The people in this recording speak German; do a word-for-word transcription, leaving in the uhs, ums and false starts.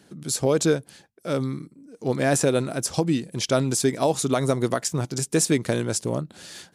bis heute, ähm, O M R ist ja dann als Hobby entstanden, deswegen auch so langsam gewachsen, hatte deswegen keine Investoren.